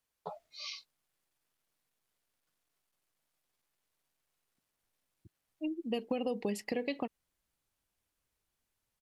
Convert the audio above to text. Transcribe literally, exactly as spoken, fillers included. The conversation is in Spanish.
De acuerdo, pues creo que con